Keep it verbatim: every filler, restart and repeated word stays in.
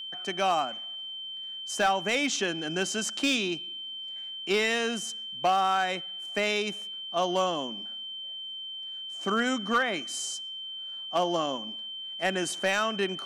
to God. Salvation, and this is key, is by faith alone, through grace alone, and is found in